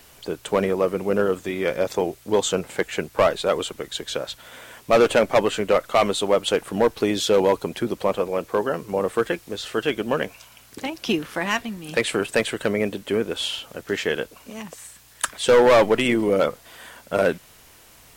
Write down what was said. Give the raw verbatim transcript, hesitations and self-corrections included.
the twenty eleven winner of the uh, Ethel Wilson Fiction Prize. That was a big success. mother tongue publishing dot com is the website for more. Please uh, welcome to the Plant on the Line program, Mona Fertig. Miz Fertig, good morning. Thank you for having me. Thanks for thanks for coming in to do this. I appreciate it. Yes. So, uh, what do you uh, uh,